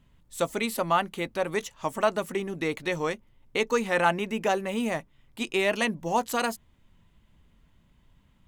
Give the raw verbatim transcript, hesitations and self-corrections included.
ਸਫ਼ਰੀ ਸਮਾਨ ਖੇਤਰ ਵਿੱਚ ਹਫੜਾ ਦਫੜੀ ਨੂੰ ਦੇਖਦੇ ਹੋਏ, ਇਹ ਕੋਈ ਹੈਰਾਨੀ ਦੀ ਗੱਲ ਨਹੀਂ ਹੈ ਕਿ ਏਅਰਲਾਈਨ ਬਹੁਤ ਸਾਰਾ